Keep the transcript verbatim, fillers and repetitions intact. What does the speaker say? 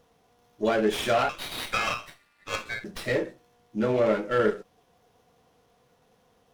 Why the shot? The tent? No one on Earth